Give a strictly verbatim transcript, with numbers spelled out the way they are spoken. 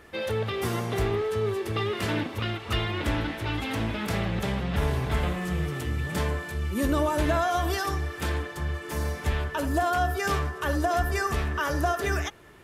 You know I love you. I love you. I love you. I love you.